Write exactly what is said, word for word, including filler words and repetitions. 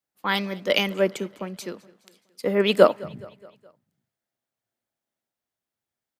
fine with the Android two point two. So here we go.